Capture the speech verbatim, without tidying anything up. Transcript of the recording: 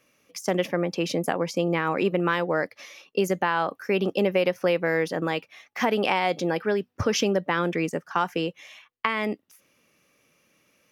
extended fermentations that we're seeing now, or even my work, is about creating innovative flavors and like cutting edge and like really pushing the boundaries of coffee. And